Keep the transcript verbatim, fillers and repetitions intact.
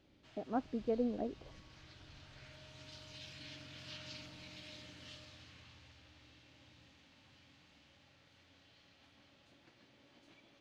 It must be getting late.